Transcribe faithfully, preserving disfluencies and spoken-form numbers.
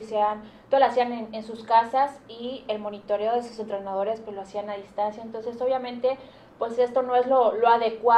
sean, todo lo hacían en, en sus casas y el monitoreo de sus entrenadores pues lo hacían a distancia. Entonces obviamente pues esto no es lo, lo adecuado.